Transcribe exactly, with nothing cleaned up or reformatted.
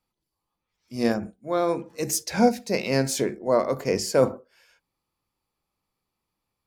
Yeah. Well, it's tough to answer. Well, okay. So